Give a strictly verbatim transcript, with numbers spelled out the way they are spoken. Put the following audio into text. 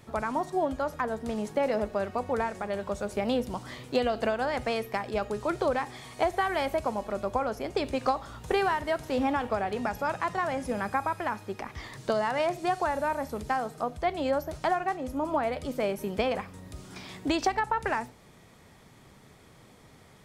Incorporamos juntos a los ministerios del Poder Popular para el Ecosocialismo y el Otroro de Pesca y Acuicultura, establece como protocolo científico privar de oxígeno al coral invasor a través de una capa plástica. Toda vez, de acuerdo a resultados obtenidos, el organismo muere y se desintegra. Dicha capa plástica